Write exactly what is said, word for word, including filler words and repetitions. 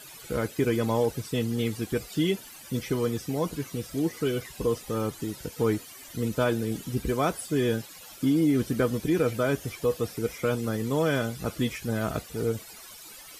Акира Ямаока семь дней в заперти, ничего не смотришь, не слушаешь, просто ты такой ментальной депривации, и у тебя внутри рождается что-то совершенно иное, отличное от